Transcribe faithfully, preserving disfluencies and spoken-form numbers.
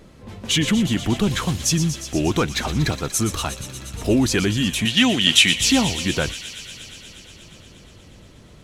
始终以不断创新、不断成长的姿态，谱写了一曲又一曲教育的